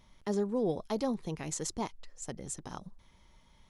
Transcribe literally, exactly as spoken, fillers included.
"As a rule, I don't think I suspect," said Isabel.